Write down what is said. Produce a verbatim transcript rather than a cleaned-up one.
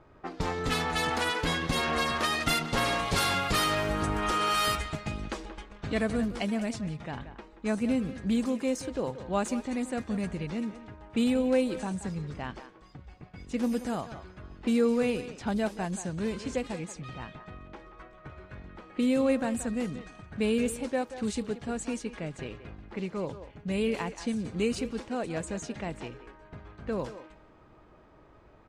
여러분 안녕하십니까? 여기는 미국의 수도 워싱턴에서 보내드리는 브이오에이 방송입니다. 지금부터 브이오에이 저녁 방송을 시작하겠습니다. 브이오에이 방송은 매일 새벽 두 시부터 세 시까지, 그리고 매일 아침 네 시부터 여섯 시까지, 또